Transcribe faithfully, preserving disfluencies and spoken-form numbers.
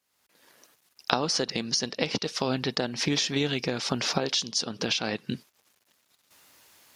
Außerdem sind echte Freunde dann viel schwieriger von falschen zu unterscheiden.